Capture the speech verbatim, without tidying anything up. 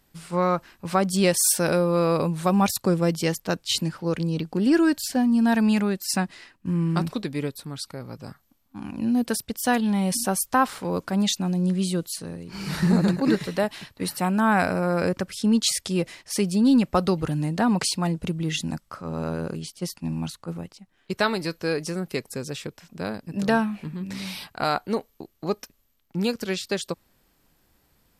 в воде, с, в морской воде остаточный хлор не регулируется, не нормируется. Откуда берется морская вода? Ну, это специальный состав, конечно, она не везется откуда-то, да, то есть она, это химические соединения подобранные, да, максимально приближены к естественной морской воде. И там идет дезинфекция за счет, да, этого? Да. Угу. А, ну, вот некоторые считают, что